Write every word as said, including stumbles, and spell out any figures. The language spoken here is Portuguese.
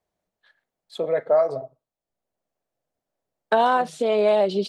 Sobre a casa. Ah, sei, é, a gente